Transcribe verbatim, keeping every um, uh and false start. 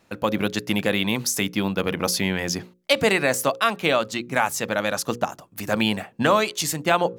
Un po' di progettini carini, stay tuned per i prossimi mesi. E per il resto, anche oggi, grazie per aver ascoltato Vitamine. Noi ci sentiamo